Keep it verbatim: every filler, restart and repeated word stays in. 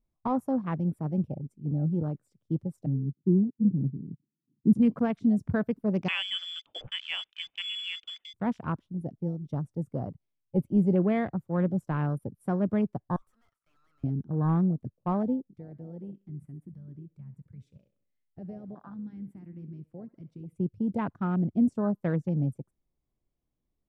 Also, having seven kids, you know he likes to keep his family cool and healthy. This new collection is perfect for the guy. Fresh options that feel just as good. It's easy to wear, affordable styles that celebrate the ultimate family man, along with the quality, durability, and sensibility dads appreciate. Available online Saturday, May fourth at j c p dot com and in-store Thursday, May sixteenth.